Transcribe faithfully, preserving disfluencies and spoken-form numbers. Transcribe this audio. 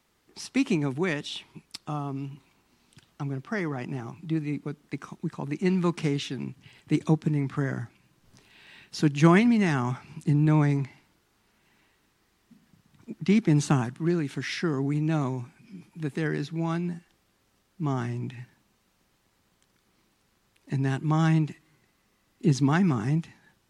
Speaking of which, um, I'm going to pray right now. Do the what they call, we call the invocation, the opening prayer. So join me now in knowing deep inside, really for sure, we know that there is one mind. And that mind is my mind,